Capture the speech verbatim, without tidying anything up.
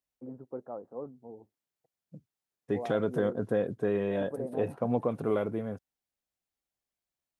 alguien súper cabezón o, Sí, o claro, te, algo te, te- súper es enano. como controlar dimensiones.